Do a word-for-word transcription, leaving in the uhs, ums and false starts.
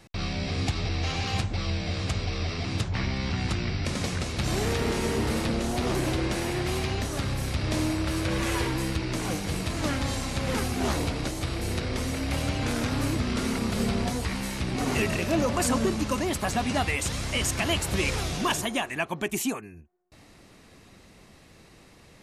El regalo más auténtico de estas navidades, Scalextric, más allá de la competición.